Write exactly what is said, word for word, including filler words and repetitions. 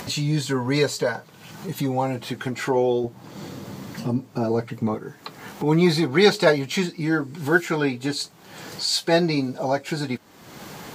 She used a rheostat if you wanted to control an electric motor. But when you use a rheostat, you're, choose, you're virtually just spending electricity.